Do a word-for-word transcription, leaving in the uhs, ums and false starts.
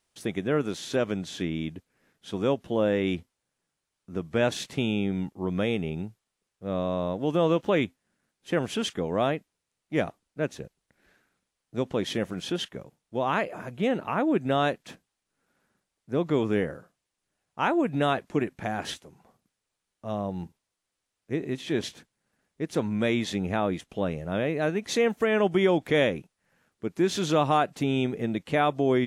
was thinking they're the seven seed, so they'll play the best team remaining. Uh, well, no, they'll play San Francisco, right? Yeah, that's it. They'll play San Francisco. Well, I again, I would not – they'll go there. I would not put it past them. Um, it, it's just – it's amazing how he's playing. I I think San Fran will be okay, but this is a hot team, and the Cowboys